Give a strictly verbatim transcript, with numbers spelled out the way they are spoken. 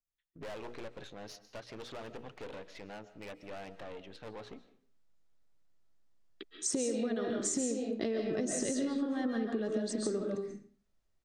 de algo que la persona está haciendo solamente porque reacciona negativamente a ello, ¿es algo así? Sí, bueno, sí, eh, es, es una forma de manipulación psicológica.